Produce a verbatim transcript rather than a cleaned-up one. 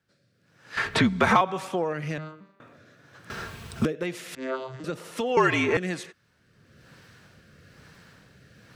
to bow before him. They, they feel his authority and his